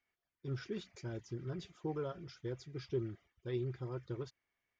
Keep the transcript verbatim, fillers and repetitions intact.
Im Schlichtkleid sind manche Vogelarten schwer zu bestimmen, da ihnen charakteristisch